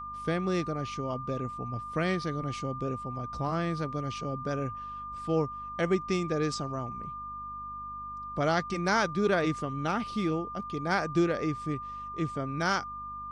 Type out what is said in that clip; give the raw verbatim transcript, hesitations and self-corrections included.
family are gonna show up better for my friends. I'm gonna show up better for my clients. I'm gonna show up better for everything that is around me. But I cannot do that if I'm not healed. I cannot do that if it, if I'm not